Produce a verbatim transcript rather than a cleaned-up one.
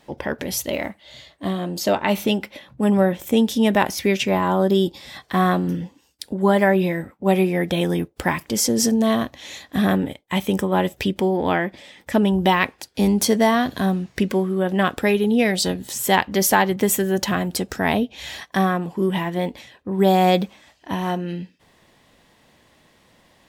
purpose there. Um, so I think when we're thinking about spirituality, um, what are your, what are your daily practices in that? Um, I think a lot of people are coming back into that. Um, people who have not prayed in years have sat, decided this is the time to pray, um, who haven't read, um,